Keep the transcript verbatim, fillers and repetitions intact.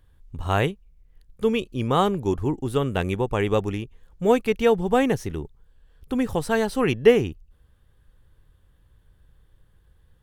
ভাই, তুমি ইমান গধুৰ ওজন দাঙিব পাৰিবা বুলি মই কেতিয়াও ভবাই নাছিলো! তুমি সঁচাই আচৰিত দেই!